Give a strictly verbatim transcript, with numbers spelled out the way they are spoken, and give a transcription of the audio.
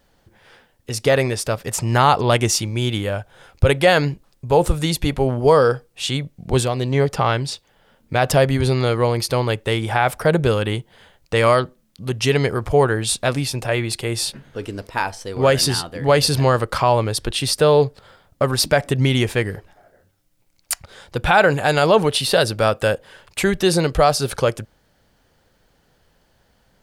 is getting this stuff. It's not legacy media. But again, both of these people were, she was on the New York Times, Matt Taibbi was on the Rolling Stone. Like, they have credibility. They are legitimate reporters, at least in Taibbi's case. Like in the past they were. Weiss is, now Weiss is more of a columnist, but she's still a respected media figure. The pattern, and I love what she says about that, truth isn't a process of collective